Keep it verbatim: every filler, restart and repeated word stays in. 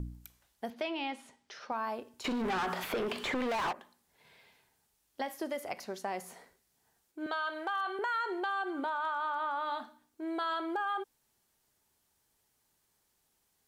The thing is, try to not think too loud. Let's do this exercise. Ma, ma, ma, ma, ma, ma, ma.